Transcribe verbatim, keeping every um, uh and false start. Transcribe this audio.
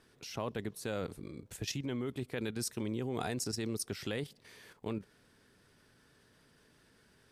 schaut, da gibt es ja verschiedene Möglichkeiten der Diskriminierung. Eins ist eben das Geschlecht und